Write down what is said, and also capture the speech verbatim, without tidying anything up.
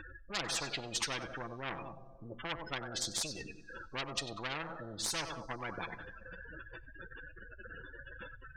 Thrice Hercules tried to throw me wrong, and the fourth time he succeeded, brought me to the ground and himself upon my back.